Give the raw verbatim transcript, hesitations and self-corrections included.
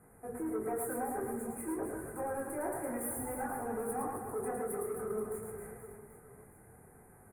Plus des versements de ridicules dont le théâtre et le cinéma ont besoin pour faire des effets comiques.